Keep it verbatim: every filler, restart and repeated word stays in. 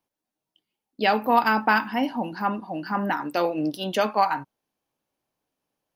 有個亞伯喺紅磡紅磡南道唔見左個銀